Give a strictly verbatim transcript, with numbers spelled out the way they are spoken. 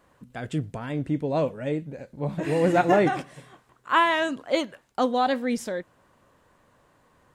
actually buying people out, right? What was that like? um, it a lot of research.